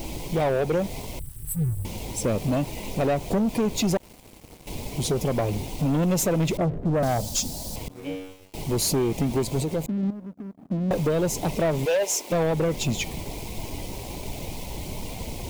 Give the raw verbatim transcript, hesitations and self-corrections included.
E a obra, certo, né? Ela é a concretização do seu trabalho. Não é necessariamente a sua arte. Você tem coisas que você quer fazer delas através da obra artística.